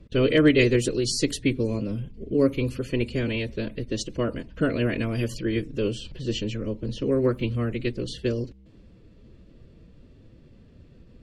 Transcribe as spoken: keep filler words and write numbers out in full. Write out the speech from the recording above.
So every day there's at least six people on the working for Finney County at the at this department. Currently, right now, I have three of those positions are open, so we're working hard to get those filled.